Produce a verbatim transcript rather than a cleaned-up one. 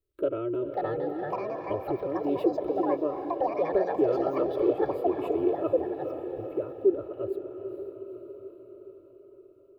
कराणां आफ्रिकादेशं प्रति मम प्रत्यानानां प्रेषणस्य विषये अहं व्याकुलः अस्मि।